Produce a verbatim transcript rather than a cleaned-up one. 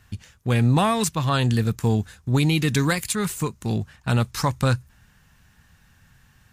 We're miles behind Liverpool. We need a director of football and a proper